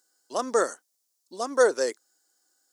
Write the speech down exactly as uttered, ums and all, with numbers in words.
Lumber! Lumber, they